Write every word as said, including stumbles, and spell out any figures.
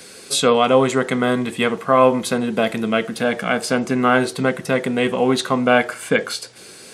So I'd always recommend, if you have a problem, send it back into Microtech. I've sent in knives to Microtech and they've always come back fixed.